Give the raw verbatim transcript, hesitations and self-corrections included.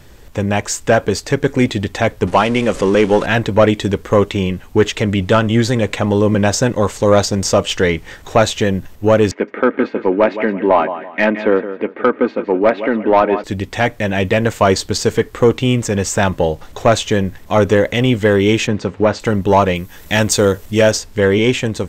The next step is typically to detect the binding of the labeled antibody to the protein, which can be done using a chemiluminescent or fluorescent substrate. Question: what is the purpose of a Western blot? Answer: the purpose of a Western blot is to detect and identify specific proteins in a sample. Question: are there any variations of Western blotting? Answer: yes, variations of